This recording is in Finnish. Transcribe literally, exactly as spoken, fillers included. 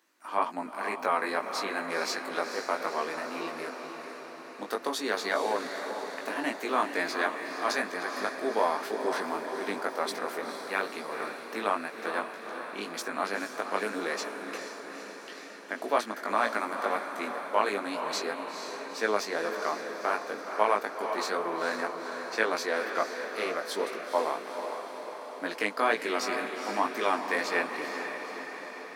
hahmon ritaari ja siinä mielessä kyllä epätavallinen ilmiö. Mutta tosiasia on, että hänen tilanteensa ja asenteensa kyllä kuvaa Fukushiman ydinkatastrofin jälkihoidon tilannetta ja ihmisten asennetta paljon yleisemminkin. Tämän kuvausmatkan aikana me tavattiin paljon ihmisiä, sellaisia, jotka on päättänyt palata kotiseudulleen ja sellaisia, jotka eivät suostu palaamaan. Melkein kaikilla siihen omaan tilanteeseen